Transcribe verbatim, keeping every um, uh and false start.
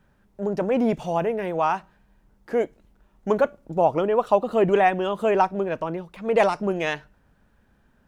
มึงจะไม่ดีพอได้ไงวะคือมึงก็บอกแล้วเนี่ยว่าเขาก็เคยดูแลมึงเขาเคยรักมึงแต่ตอนนี้เขาแค่ไม่ได้รักมึงไง